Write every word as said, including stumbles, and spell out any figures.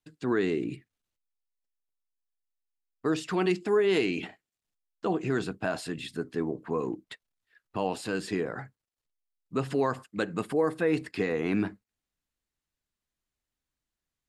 three. Verse twenty-three. Oh, here's a passage that they will quote. Paul says here, before, but before faith came,